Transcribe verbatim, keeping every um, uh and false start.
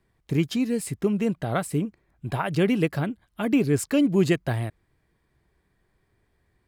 ᱛᱨᱤᱪᱤ ᱨᱮ ᱥᱤᱛᱩᱝ ᱫᱤᱱ ᱛᱟᱨᱟᱥᱤᱧ ᱫᱟᱜ ᱡᱟᱹᱲᱤ ᱞᱮᱠᱷᱟᱱ ᱟᱹᱰᱤ ᱨᱟᱹᱥᱠᱟᱹᱧ ᱵᱩᱡᱷ ᱮᱫ ᱛᱟᱦᱮᱸ ᱾